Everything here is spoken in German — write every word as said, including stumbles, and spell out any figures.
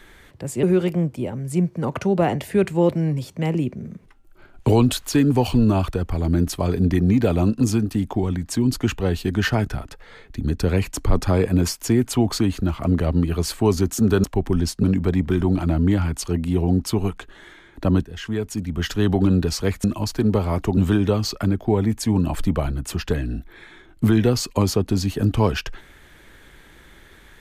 dass ihre Angehörigen, die am siebten Oktober entführt wurden, nicht mehr leben. Rund zehn Wochen nach der Parlamentswahl in den Niederlanden sind die Koalitionsgespräche gescheitert. Die Mitte-Rechts-Partei N S C zog sich nach Angaben ihres Vorsitzenden Populisten über die Bildung einer Mehrheitsregierung zurück. Damit erschwert sie die Bestrebungen des Rechts aus den Beratungen Wilders, eine Koalition auf die Beine zu stellen. Wilders äußerte sich enttäuscht.